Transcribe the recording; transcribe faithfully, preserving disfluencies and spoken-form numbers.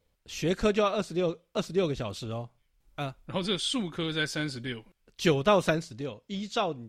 学科就要二十六二十六个小时哦，啊，然后这个术科在三十六，九到三十六，依照你